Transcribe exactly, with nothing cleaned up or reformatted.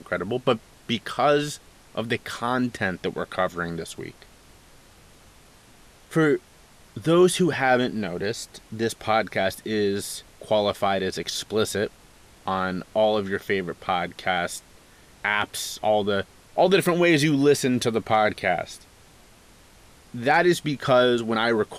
incredible, but because of the content that we're covering this week. For those who haven't noticed, this podcast is qualified as explicit on all of your favorite podcast apps, all the all the different ways you listen to the podcast. That is because when I record